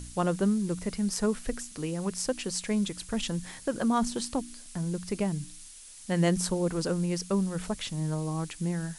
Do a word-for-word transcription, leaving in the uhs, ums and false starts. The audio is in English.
One of them looked at him so fixedly and with such a strange expression that the master stopped and looked again, and then saw it was only his own reflection in a large mirror.